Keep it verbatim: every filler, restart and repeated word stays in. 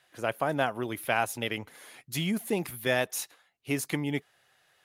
because I find that really fascinating. Do you think that his communication